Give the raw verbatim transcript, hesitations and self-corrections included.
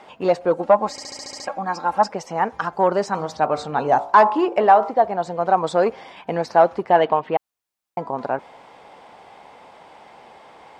y les preocupa pues unas gafas que sean acordes a nuestra personalidad. Aquí, en la óptica que nos encontramos hoy, en nuestra óptica de confianza, encontrar